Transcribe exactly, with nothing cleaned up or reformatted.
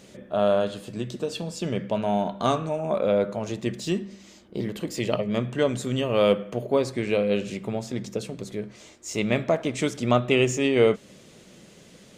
Euh, j'ai fait de l'équitation aussi, mais pendant un an euh, quand j'étais petit. Et le truc, c'est que j'arrive même plus à me souvenir euh, pourquoi est-ce que j'ai j'ai commencé l'équitation, parce que c'est même pas quelque chose qui m'intéressait. euh,